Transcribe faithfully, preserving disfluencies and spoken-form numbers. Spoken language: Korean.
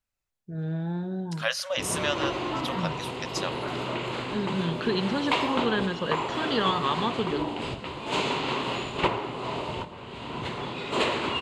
갈 어. 수만 있으면은 그쪽 가는 게 음. 좋겠지 아무래도. 음음. 그 인턴십 프로그램에서 애플이랑 아마존 연